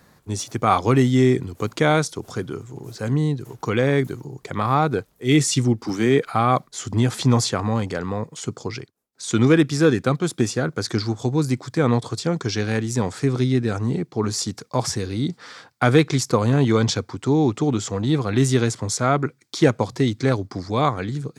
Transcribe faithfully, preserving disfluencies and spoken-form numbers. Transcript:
N'hésitez pas à relayer nos podcasts auprès de vos amis, de vos collègues, de vos camarades, et si vous le pouvez, à soutenir financièrement également ce projet. Ce nouvel épisode est un peu spécial parce que je vous propose d'écouter un entretien que j'ai réalisé en février dernier pour le site Hors Série avec l'historien Johann Chapoutot autour de son livre « Les Irresponsables, qui a porté Hitler au pouvoir », un livre